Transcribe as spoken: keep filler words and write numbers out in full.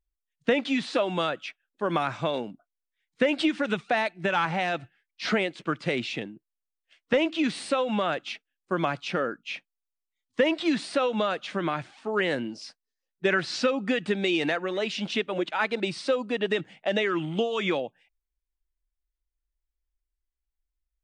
Thank you so much for my home. Thank you for the fact that I have transportation. Thank you so much for my church. Thank you so much for my friends that are so good to me, and that relationship in which I can be so good to them, and they are loyal